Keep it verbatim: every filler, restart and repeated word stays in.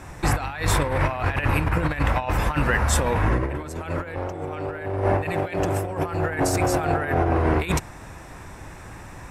is the I S O uh, at an increment of one hundred. So it was one hundred, two hundred, then it went to four hundred, six hundred, eight hundred.